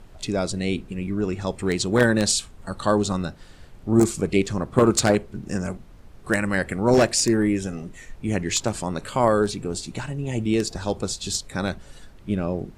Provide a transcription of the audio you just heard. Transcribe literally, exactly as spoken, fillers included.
two thousand eight, you know, you really helped raise awareness. Our car was on the roof of a Daytona prototype in the Grand American Rolex series, and you had your stuff on the cars. He goes, you got any ideas to help us just kind of, you know,